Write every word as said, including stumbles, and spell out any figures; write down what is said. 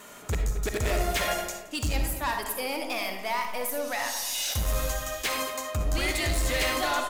He jammed his privates in, and that is a wrap. We just jammed off.